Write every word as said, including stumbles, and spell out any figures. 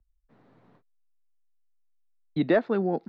You definitely won't